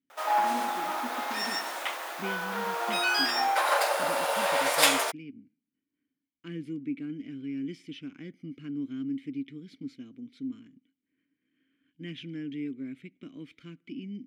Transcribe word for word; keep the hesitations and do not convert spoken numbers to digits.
Aber er konnte das ja nicht leben. Also begann er realistische Alpenpanoramen für die Tourismuswerbung zu malen. National Geographic beauftragte ihn,